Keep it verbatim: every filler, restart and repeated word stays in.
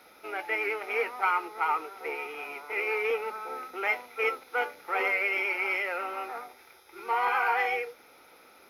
The day his arm comes fading, let's hit the trail. My